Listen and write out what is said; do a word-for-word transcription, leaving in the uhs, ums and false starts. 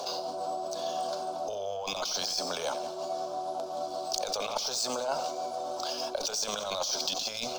о нашей земле. Это наша земля, это земля наших детей,